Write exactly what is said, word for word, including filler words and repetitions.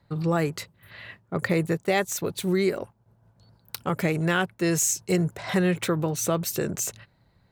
of light, okay, that that's what's real, okay, not this impenetrable substance